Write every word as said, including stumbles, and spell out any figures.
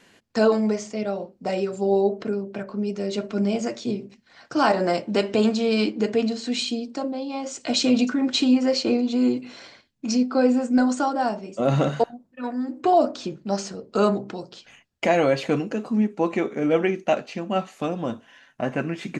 tão besterol. Daí eu vou pro, pra comida japonesa que, claro, né? Depende, depende do sushi, também é, é cheio de cream cheese, é cheio de, de coisas não saudáveis. Aham. Pra um poke. Nossa, eu amo poke. Cara, eu acho que eu nunca comi poke. Eu, eu lembro que ta- tinha uma fama, até no TikTok.